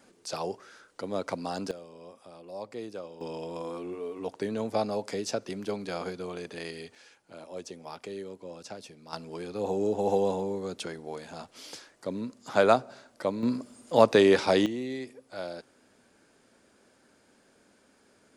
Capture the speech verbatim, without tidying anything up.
走。咁啊，琴晚就誒攞機就六點鐘翻到屋企，七點鐘就去到你哋誒愛靜華基嗰個差傳晚會，都好好好好嘅聚會嚇。咁係啦，咁我哋喺誒。